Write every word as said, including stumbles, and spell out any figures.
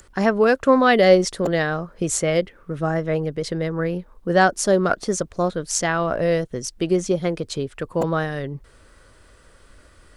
"I have worked all my days till now," he said, reviving a bitter memory, "without so much as a plot of sour earth as big as your handkerchief to call my own."